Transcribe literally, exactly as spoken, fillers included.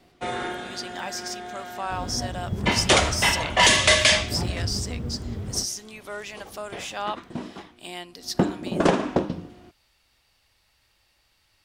Using I C C profile setup for C S six, C S six. This is the new version of Photoshop, and it's going to be